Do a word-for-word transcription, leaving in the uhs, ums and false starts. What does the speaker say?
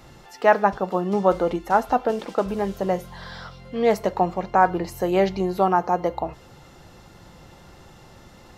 Chiar dacă voi nu vă doriți asta, pentru că, bineînțeles, nu este confortabil să ieși din zona ta de confort.